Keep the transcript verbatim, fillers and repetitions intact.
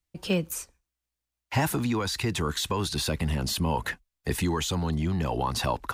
Kids. Half of U S kids are exposed to secondhand smoke. If you or someone you know wants help,